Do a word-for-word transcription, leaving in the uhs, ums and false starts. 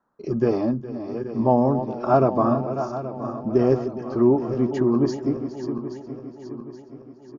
event mourned Aravan's death through ritualistic